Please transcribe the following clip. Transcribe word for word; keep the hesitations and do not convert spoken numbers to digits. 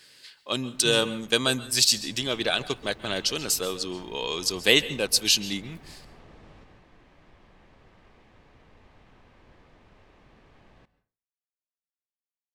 Und ähm, wenn man sich die, die Dinger wieder anguckt, merkt man halt schon, dass da so, so Welten dazwischen liegen.